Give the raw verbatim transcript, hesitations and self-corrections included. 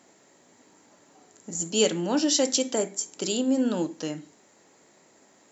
сбер можешь отчитать три минуты